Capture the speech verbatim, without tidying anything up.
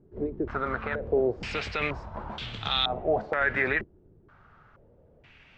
connected to the mechanical systems, um, also the electrical.